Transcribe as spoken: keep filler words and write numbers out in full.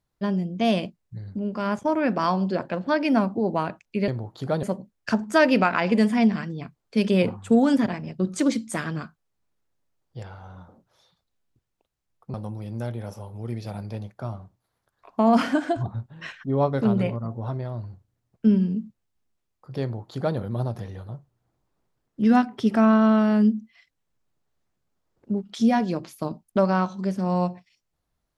몰랐는데 음. 뭔가 서로의 마음도 약간 확인하고 막 이게 뭐 기간이, 이래서 갑자기 막 알게 된 사이는 아니야. 되게 아, 좋은 사람이야. 놓치고 싶지 않아. 야, 그만 너무 옛날이라서 몰입이 잘 안 되니까 어, 유학을 가는 근데 거라고 하면 음, 그게 뭐 기간이 얼마나 되려나? 유학 기간 뭐 기약이 없어. 너가 거기서